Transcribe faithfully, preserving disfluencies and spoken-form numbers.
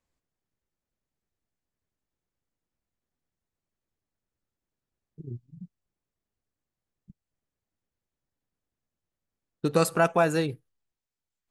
Tu torce pra quais aí?